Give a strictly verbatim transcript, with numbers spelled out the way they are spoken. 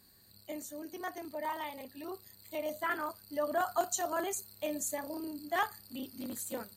En su última temporada en el club jerezano logró ocho goles en Segunda División.